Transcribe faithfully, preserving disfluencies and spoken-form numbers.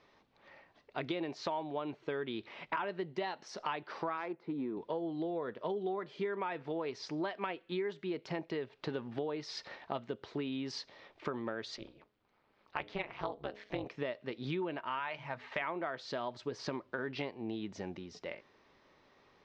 Again, in Psalm one thirty, out of the depths I cry to you, O Lord. O Lord, hear my voice. Let my ears be attentive to the voice of the pleas for mercy. I can't help but think that, that you and I have found ourselves with some urgent needs in these days.